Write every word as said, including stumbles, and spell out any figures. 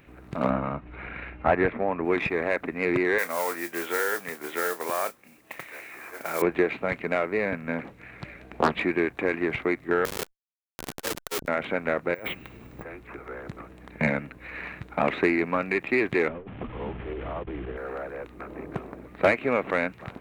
Uh, I just wanted to wish you a Happy New Year and all you deserve, and you deserve a lot. I was just thinking of you, and uh, want you to tell your sweet girl I send our best. Thank you very much. And I'll see you Monday, Tuesday. Okay, I'll be there right at Monday. Thank you, my friend. Bye.